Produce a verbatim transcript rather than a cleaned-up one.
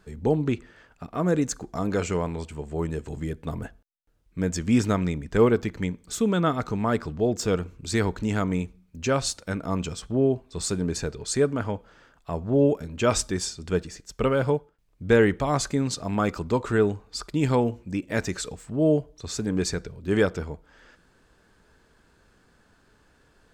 bomby a americkú angažovanosť vo vojne vo Vietname. Medzi významnými teoretikmi sú mená ako Michael Walzer s jeho knihami Just and Unjust War zo sedemdesiatsedem a War and Justice z dvetisícjeden, Barry Paskins a Michael Dockrell s knihou The Ethics of War zo sedemdesiatdeväť.